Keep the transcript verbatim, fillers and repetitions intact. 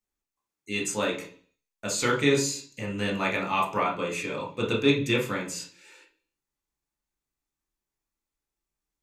It's like a circus and then like an off-Broadway show, but the big difference